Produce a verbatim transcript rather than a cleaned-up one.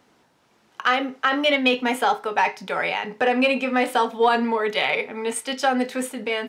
I'm, I'm gonna make myself go back to Dorian, but I'm gonna give myself one more day. I'm gonna stitch on the twisted band